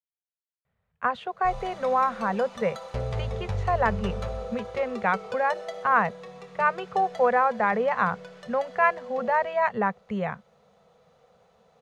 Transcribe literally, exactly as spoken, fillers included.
ᱟᱥᱚᱠᱟᱭᱛᱮ ᱱᱚᱣᱟ ᱦᱟᱞᱚᱛ ᱨᱮ ᱛᱤᱠᱤᱪᱪᱷᱟ ᱞᱟᱹᱜᱤᱫ ᱢᱤᱫᱴᱮᱱ ᱜᱟᱹᱠᱷᱩᱲᱟᱱ ᱟᱨ ᱠᱟᱹᱢᱤ ᱠᱚ ᱠᱚᱨᱟᱣ ᱫᱟᱲᱮᱭᱟᱜᱼᱟ ᱱᱚᱝᱠᱟᱱ ᱦᱩᱫᱟᱹ ᱨᱮᱭᱟᱜ ᱞᱟᱹᱠᱛᱤᱭᱟ ᱾